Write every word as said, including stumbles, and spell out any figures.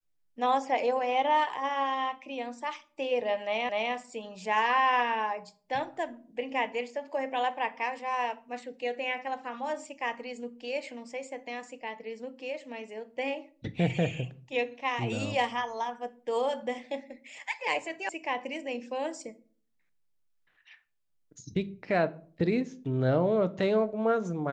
Nossa, eu era a criança arteira, né? né? Assim, já de tanta brincadeira, de tanto correr pra lá e pra cá, eu já machuquei. Eu tenho aquela famosa cicatriz no queixo. Não sei se você tem a cicatriz no queixo, mas eu tenho. Que eu Não. caía, ralava toda. Aliás, você tem a cicatriz da infância? Cicatriz? Não, eu tenho algumas